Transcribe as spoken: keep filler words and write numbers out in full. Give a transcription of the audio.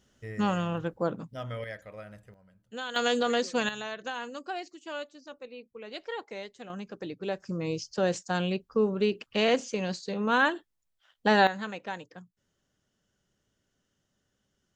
No, no Eh, lo recuerdo. no me voy a acordar en este momento. No, no me, no me suena, Pero la verdad. Nunca había escuchado de hecho esa película. Yo creo que de hecho la única película que me he visto de Stanley Kubrick es, si no estoy mal, La Naranja Mecánica.